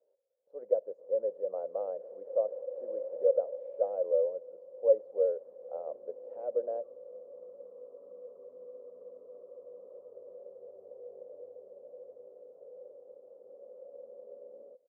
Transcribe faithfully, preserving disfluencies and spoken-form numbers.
sort of got this image in my mind. So we talked two weeks ago about Shiloh, and it's this place where um, the tabernacle.